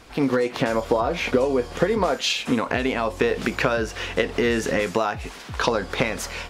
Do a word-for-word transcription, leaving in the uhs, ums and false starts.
and gray camouflage. Go with pretty much, you know, any outfit because it is a black colored pants.